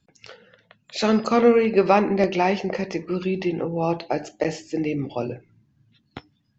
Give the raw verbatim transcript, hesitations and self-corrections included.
Sean Connery gewann in der gleichen Kategorie den Award als beste Nebenrolle.